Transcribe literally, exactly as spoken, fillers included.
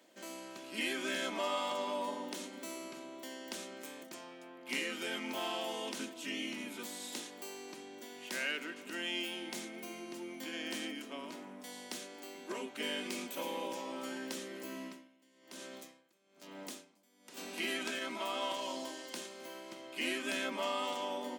Give them all, give them all to Jesus. Shattered dreams, wounded hearts, broken toys. Give them all, give them all.